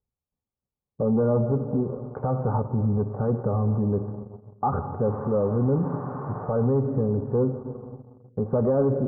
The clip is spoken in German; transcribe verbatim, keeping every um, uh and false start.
In der siebten Klasse hatten wir eine Zeit, da haben wir mit Achtklässlerinnen, zwei Mädchen gechillt. Ich sage ehrlich,